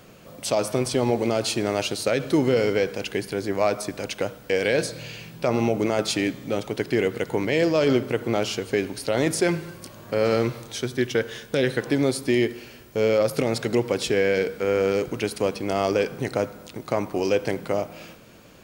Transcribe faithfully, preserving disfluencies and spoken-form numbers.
Sastancima mogu naći na našem sajtu w w w tačka istrazivaci tačka r s. Tamo mogu naći da nas kontaktiraju preko maila ili preko naše Facebook stranice. E, što se tiče daljih aktivnosti, e, astronomska grupa će e, učestvovati na letnjem kampu Letenka